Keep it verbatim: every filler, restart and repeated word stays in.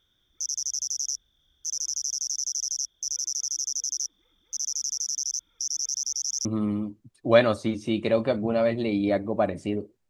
Mm, bueno, sí, sí, creo que alguna vez leí algo parecido.